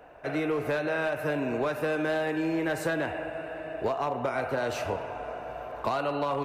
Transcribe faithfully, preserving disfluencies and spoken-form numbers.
يعدل ثلاثا وثمانين سنة وأربعة أشهر. قال الله